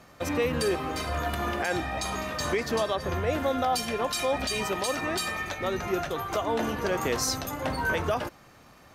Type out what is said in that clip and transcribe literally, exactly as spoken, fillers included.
Skileupen. En weet je wat er mij vandaag hier opvalt, deze morgen? Dat het hier totaal niet druk is. Ik dacht